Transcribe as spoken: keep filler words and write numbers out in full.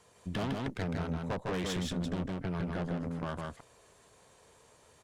don't depend on corporations, don't depend on government for our